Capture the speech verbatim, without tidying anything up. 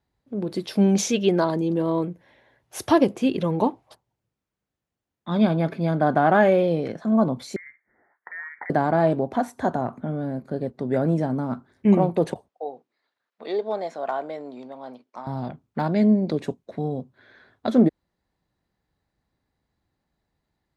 뭐지 중식이나 아니면 스파게티 이런 거? 아니야, 아니야. 그냥 나 나라에 상관없이 나라의 뭐 파스타다 그러면 그게 또 면이잖아. 응. 그럼 또 좋고 뭐 일본에서 라멘 유명하니까 라멘도 좋고 아 좀